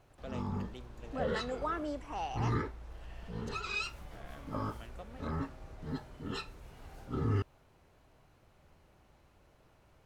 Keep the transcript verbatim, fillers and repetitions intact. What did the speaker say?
ก็เลยเหมือนริมเหมือนมันนึกว่ามีแผลมันก็ไม่